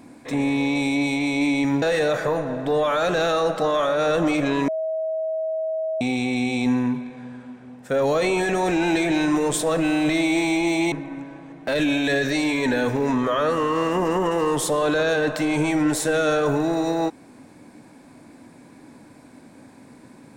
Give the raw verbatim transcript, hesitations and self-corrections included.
اليتيم يحض على طعام المسكين فويل للمصلين الذين هم عن صلاتهم ساهون